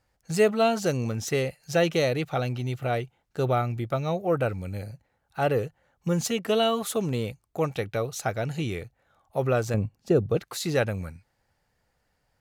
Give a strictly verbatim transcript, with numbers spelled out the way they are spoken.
जेब्ला जों मोनसे जायगायारि फालांगिनिफ्राय गोबां बिबाङाव अर्डार मोनो आरो मोनसे गोलाव समनि कन्ट्रेक्टआव सागान होयो, अब्ला जों जोबोद खुसि जादोंमोन।